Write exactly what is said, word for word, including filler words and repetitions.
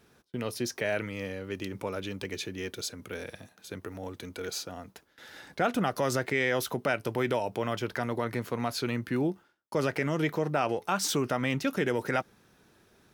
sui nostri schermi e vedi un po' la gente che c'è dietro, è sempre, sempre molto interessante. Tra l'altro una cosa che ho scoperto poi dopo, no, cercando qualche informazione in più, cosa che non ricordavo assolutamente, io credevo che la